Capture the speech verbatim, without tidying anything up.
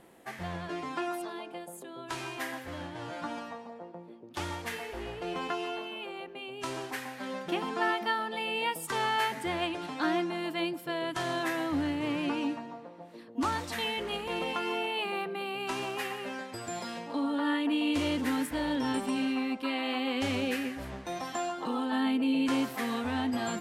All I needed for another